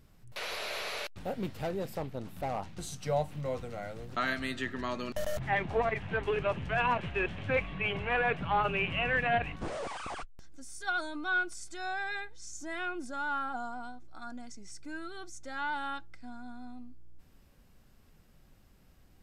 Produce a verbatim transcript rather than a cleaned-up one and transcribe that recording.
Let me tell you something, fella. This is John from Northern Ireland. I am A J Grimaldo. And quite simply the fastest sixty minutes on the internet. The Solar Monster sounds off on X C Scoops dot com.